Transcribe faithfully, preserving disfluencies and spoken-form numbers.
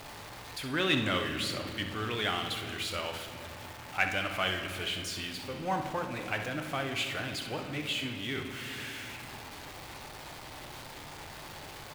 to really know yourself, be brutally honest with yourself, identify your deficiencies, but more importantly, identify your strengths. What makes you you?